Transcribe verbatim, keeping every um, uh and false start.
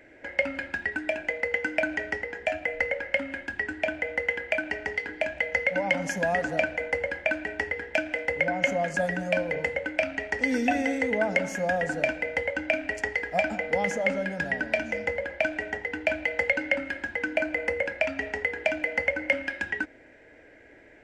Wanswaza, wanswaza nyo, ee wanswaza, ah wanswaza nyo na.